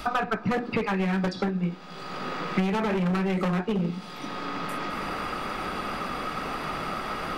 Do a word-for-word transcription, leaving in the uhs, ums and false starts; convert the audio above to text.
पर पत्थर फेंका गया बचपन में। मेरा बारी हमारे गुवाहाटी है।